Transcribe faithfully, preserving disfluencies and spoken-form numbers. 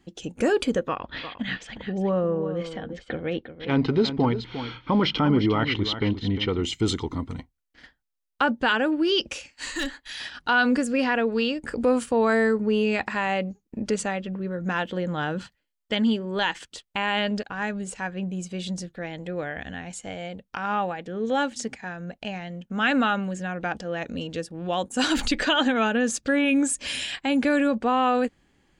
I could go to the ball. And I was like, whoa, this sounds great. And to this point, how much time have you actually spent in each other's physical company? About a week. um, because we had a week before we had decided we were madly in love. Then he left, and I was having these visions of grandeur, and I said, oh, I'd love to come. And my mom was not about to let me just waltz off to Colorado Springs and go to a ball with